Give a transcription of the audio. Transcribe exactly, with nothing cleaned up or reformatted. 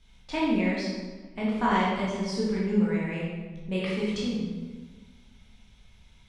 ten years, and five as a supernumerary make fifteen.